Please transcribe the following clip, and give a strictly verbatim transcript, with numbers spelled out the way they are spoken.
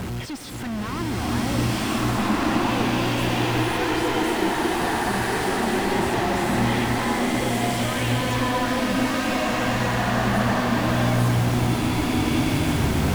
just phenomenal.